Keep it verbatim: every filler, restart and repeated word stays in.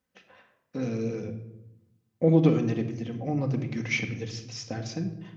Ee, Onu da önerebilirim. Onunla da bir görüşebilirsin istersen.